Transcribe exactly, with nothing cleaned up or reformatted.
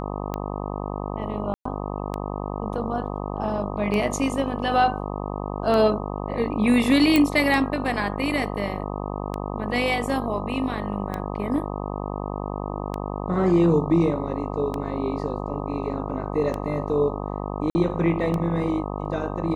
अरे वाह, ये तो बहुत अ, बढ़िया चीज है। मतलब आप यूजुअली इंस्टाग्राम पे बनाते ही रहते हैं, मतलब ये एज अ हॉबी मान लूं मैं आपके, है ना? हाँ, ये हॉबी है हमारी, तो मैं यही सोचता हूँ कि यहाँ बनाते रहते हैं, तो ये ये फ्री टाइम में मैं ये- ज्यादातर